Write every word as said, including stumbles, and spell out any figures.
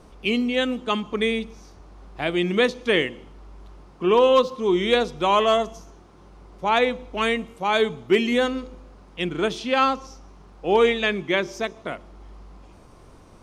Indian companies have invested close to U S dollars five point five billion in Russia's oil and gas sector.